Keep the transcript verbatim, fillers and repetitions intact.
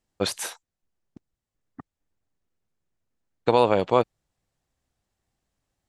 Aposto. Que a bola vai, aposto.